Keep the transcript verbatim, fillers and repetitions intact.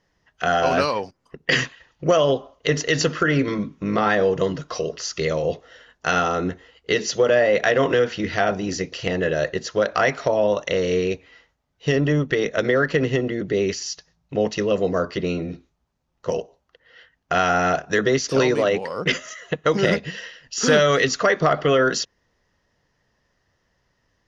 Oh Uh, no. well, it's it's a pretty m- mild on the cult scale. Um, it's what I I don't know if you have these in Canada. It's what I call a Hindu ba American Hindu based multi-level marketing cult. Uh, they're Tell basically me like, more. okay, so it's quite popular.